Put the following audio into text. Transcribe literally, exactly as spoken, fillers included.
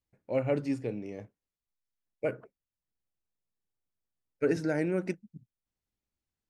और हर चीज़ करनी है। पर पर इस लाइन में कित